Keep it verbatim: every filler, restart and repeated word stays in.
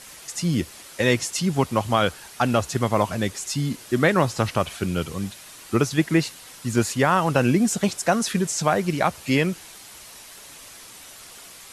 X T. N X T wurde nochmal anders Thema, weil auch N X T im Main-Roster stattfindet. Und du hattest wirklich dieses Jahr und dann links, rechts ganz viele Zweige, die abgehen.